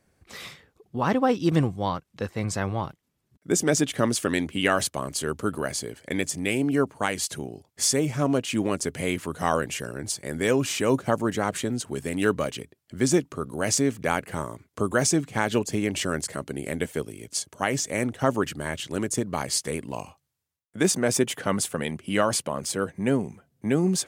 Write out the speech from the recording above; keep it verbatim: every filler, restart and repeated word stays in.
Why do I even want the things I want? This message comes from N P R sponsor Progressive, and it's Name Your Price tool. Say how much you want to pay for car insurance, and they'll show coverage options within your budget. Visit Progressive dot com. Progressive Casualty Insurance Company and Affiliates. Price and coverage match limited by state law. This message comes from N P R sponsor Noom. Noom's